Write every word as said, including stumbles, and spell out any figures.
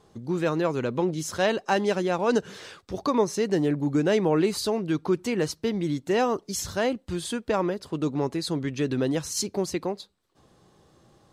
gouverneur de la Banque d'Israël, Amir Yaron. Pour commencer, Daniel Guggenheim, en laissant de côté l'aspect militaire, Israël peut se permettre d'augmenter son budget de manière si conséquente ?